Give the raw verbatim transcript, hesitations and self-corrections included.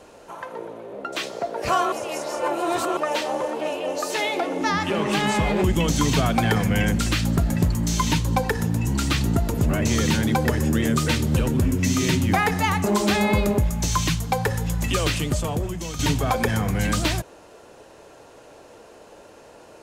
Yo, so what we gonna do about now, man? Right here, ninety point three F M, W B A U. Right back to me. Yo, King Saul, what we gonna do about now, man?